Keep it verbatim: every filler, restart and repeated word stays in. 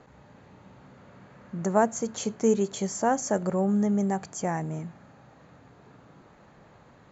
двадцать четыре часа с огромными ногтями